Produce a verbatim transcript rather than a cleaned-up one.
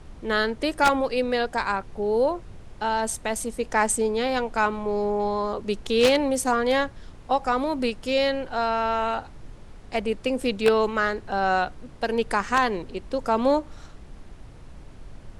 Nanti kamu email ke aku uh, spesifikasinya yang kamu bikin. Misalnya, oh kamu bikin uh, editing video man, uh, pernikahan, itu kamu